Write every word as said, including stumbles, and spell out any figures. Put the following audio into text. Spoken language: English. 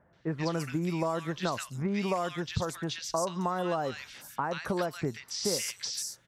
is one of the largest, no, the largest purchase of my life. I've collected six